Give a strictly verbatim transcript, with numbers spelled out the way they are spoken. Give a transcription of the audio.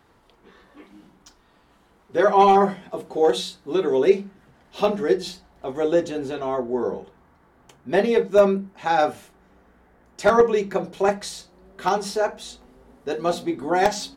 There are, of course, literally, hundreds of religions in our world. Many of them have terribly complex concepts that must be grasped